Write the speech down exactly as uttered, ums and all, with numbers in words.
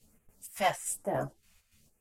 fäste